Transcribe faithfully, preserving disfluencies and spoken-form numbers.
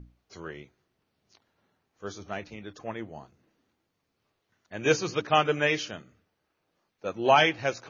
three, verses nineteen to twenty-one. And this is the condemnation, that light has